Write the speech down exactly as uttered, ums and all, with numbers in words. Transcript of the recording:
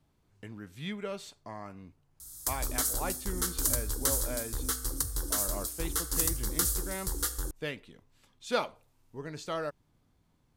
and reviewed us on Apple iTunes as well as our, our Facebook page and Instagram, thank you. So, we're going to start our